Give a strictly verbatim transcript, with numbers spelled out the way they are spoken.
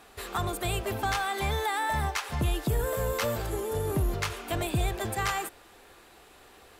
Almost make me fall in love. Yeah, you got me hypnotized.